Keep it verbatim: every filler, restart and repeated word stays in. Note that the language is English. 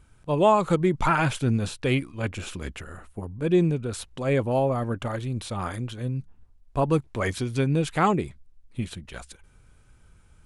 A law could be passed in the state legislature forbidding the display of all advertising signs in public places in this county, he suggested.